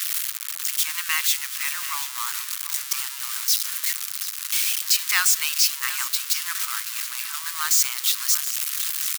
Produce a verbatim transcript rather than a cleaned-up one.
Can't imagine a better role model than Danielle Ellsberg. two thousand eighteen, I held a dinner party at my home in Los Angeles.